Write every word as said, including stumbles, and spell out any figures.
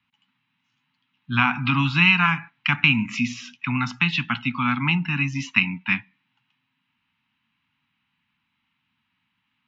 La Drosera capensis è una specie particolarmente resistente.